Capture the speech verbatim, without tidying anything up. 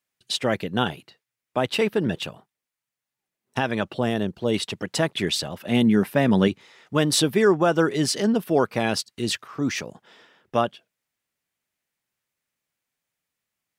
Strike at Night by Chafin Mitchell. Having a plan in place to protect yourself and your family when severe weather is in the forecast is crucial, but